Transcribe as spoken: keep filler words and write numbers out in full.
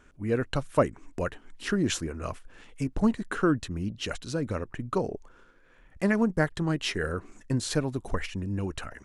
We had a tough fight, but, curiously enough, a point occurred to me just as I got up to go, and I went back to my chair and settled the question in no time.